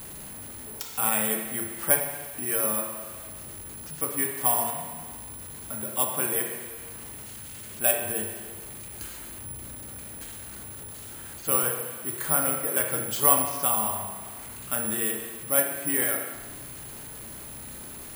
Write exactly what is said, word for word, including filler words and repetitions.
I, you press your tip of your tongue on the upper lip like this. So you kind of get like a drum sound on the right here